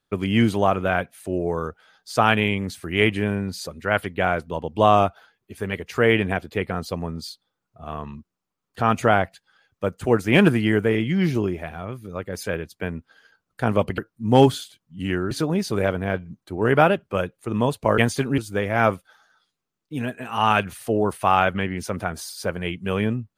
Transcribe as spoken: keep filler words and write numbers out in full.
really use a lot of that for signings, free agents, undrafted guys, blah, blah, blah. If they make a trade and have to take on someone's um, contract. But towards the end of the year, they usually have, like I said, it's been kind of up against most years recently, so they haven't had to worry about it. But for the most part, against it, they have, you know, an odd four, five, maybe sometimes seven, eight million